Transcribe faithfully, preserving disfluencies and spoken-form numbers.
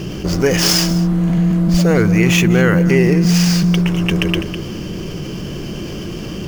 is this. So the Ishimura is